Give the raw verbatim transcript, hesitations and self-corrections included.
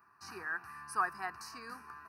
year, so I've had two